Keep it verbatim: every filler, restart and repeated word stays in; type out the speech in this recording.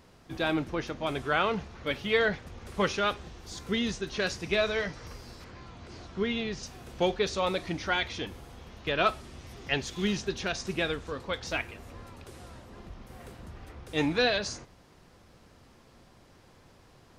Diamond push-up on the ground, but here, push up, squeeze the chest together, squeeze, focus on the contraction. Get up and squeeze the chest together for a quick second. In this,